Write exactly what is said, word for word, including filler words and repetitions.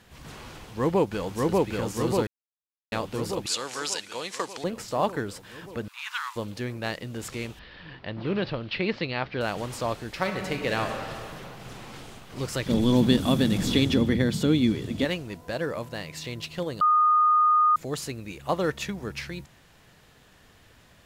robo builds, robo builds, robo out those observers and going for blink stalkers, but neither of them doing that in this game. And Lunatone chasing after that one stalker, trying to take it out. Looks like a little bit of an exchange over here. Soyu getting the better of that exchange, killing, forcing the other to retreat.